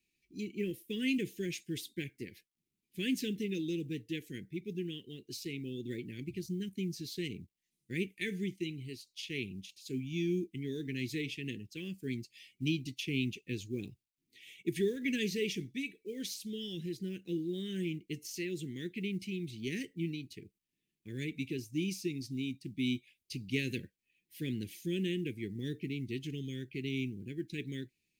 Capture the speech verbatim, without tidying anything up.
you, you know, find a fresh perspective. Find something a little bit different. People do not want the same old right now because nothing's the same, right? Everything has changed. So you and your organization and its offerings need to change as well. If your organization, big or small, has not aligned its sales and marketing teams yet, you need to, all right? Because these things need to be together from the front end of your marketing, digital marketing, whatever type of marketing,